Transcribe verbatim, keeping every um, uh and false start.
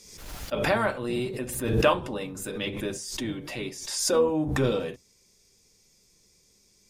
Apparently, it's the dumplings that make this stew taste so good.